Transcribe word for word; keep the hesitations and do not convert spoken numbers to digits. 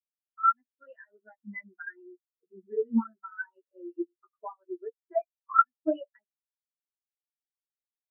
honestly, I would recommend buying, if you really want to buy a, a quality lipstick, honestly, I